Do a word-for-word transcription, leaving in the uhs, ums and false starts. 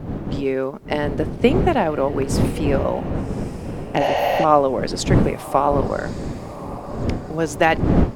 view. And the thing that I would always feel as a follower, as a strictly a follower, was that